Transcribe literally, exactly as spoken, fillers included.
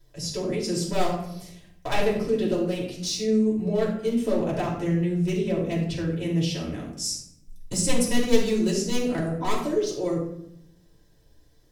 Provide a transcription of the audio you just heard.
stories as well. I've included a link to more info about their new video editor in the show notes. Since many of you listening are authors or